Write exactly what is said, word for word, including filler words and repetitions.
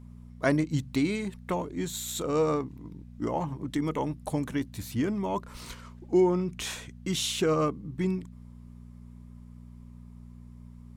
eine Idee da ist, äh, ja, die man dann konkretisieren mag. Und ich äh, bin